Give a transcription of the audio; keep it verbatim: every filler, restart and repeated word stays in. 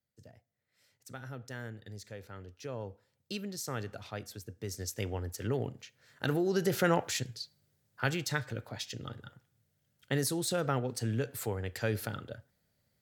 today. It's about how Dan and his co-founder Joel even decided that Heights was the business they wanted to launch. And of all the different options, how do you tackle a question like that? And it's also about what to look for in a co-founder.